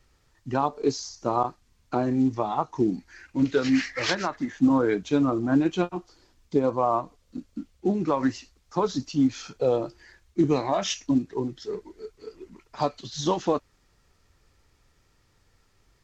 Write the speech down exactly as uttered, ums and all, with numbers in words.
gab es da ein Vakuum. Und der relativ neue General Manager, der war unglaublich positiv äh, überrascht und, und äh, hat sofort